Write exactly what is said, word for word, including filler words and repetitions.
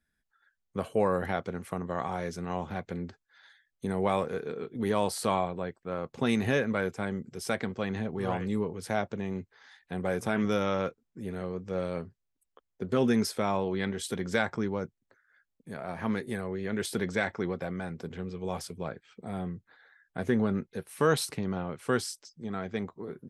the horror happen in front of our eyes, and it all happened, you know, while uh, we all saw like the plane hit, and by the time the second plane hit, we right. all knew what was happening, and by the time the you know the the buildings fell, we understood exactly what uh, how many you know we understood exactly what that meant in terms of loss of life. Um, I think when it first came out, first, you know, I think